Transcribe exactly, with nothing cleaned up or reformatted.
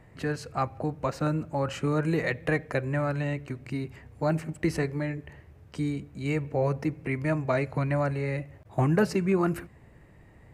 Features आपको पसंद और श्योरली अट्रैक्ट करने वाले हैं, क्योंकि वन फिफ्टी सेगमेंट की ये बहुत ही प्रीमियम बाइक होने वाली है। Honda C B one fifty